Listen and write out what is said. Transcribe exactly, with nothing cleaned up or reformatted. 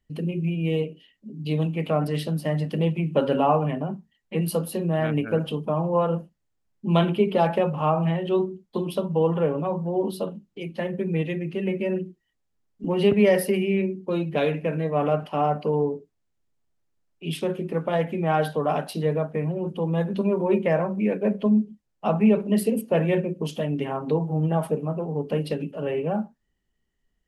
जितनी भी ये जीवन के ट्रांजिशंस हैं, जितने भी बदलाव हैं ना, इन सब से मैं हम्म निकल हम्म चुका हूँ। और मन के क्या क्या भाव हैं जो तुम सब बोल रहे हो ना, वो सब एक टाइम पे मेरे भी थे, लेकिन मुझे भी ऐसे ही कोई गाइड करने वाला था। तो ईश्वर की कृपा है कि मैं आज थोड़ा अच्छी जगह पे हूँ। तो मैं भी तुम्हें वही कह रहा हूँ कि अगर तुम अभी अपने सिर्फ करियर पे कुछ टाइम ध्यान दो, घूमना फिरना तो होता ही चल रहेगा।